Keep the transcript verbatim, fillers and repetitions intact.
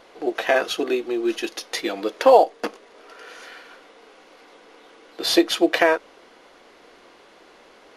will cancel, leave me with just a T on the top. The six will cancel.